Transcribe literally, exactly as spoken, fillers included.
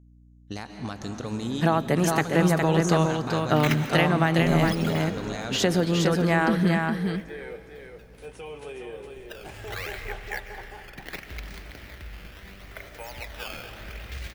Hrala tenis, tak pre mňa bolo to um, trénovanie šesť hodín do dňa.